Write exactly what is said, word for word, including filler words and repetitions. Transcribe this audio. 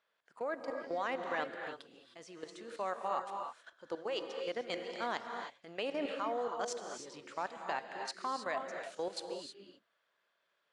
The cord didn't wind around the pinky, as he was too far off, but the weight hit him in the eye and made him howl lustily as he trotted back to his comrades at full speed.